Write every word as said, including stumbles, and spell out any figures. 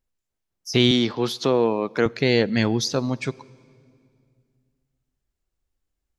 Sí, justo creo que me gusta mucho.